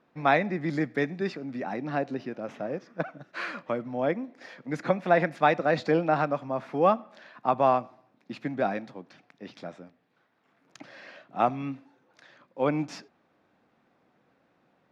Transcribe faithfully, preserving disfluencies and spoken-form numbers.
Gemeinde, wie lebendig und wie einheitlich ihr da seid heute Morgen. Und es kommt vielleicht an zwei, drei Stellen nachher nochmal vor, aber ich bin beeindruckt. Echt klasse. Ähm, und